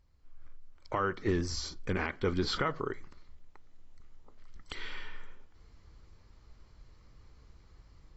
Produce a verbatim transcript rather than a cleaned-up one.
art is an act of discovery.